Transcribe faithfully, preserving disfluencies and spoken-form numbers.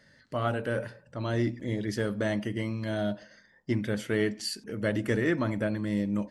පාරට තමයි reserve bank එකෙන් ඉන්ට්‍රස්ට් රේට්ස් වැඩි කරේ. මම හිතන්නේ මේ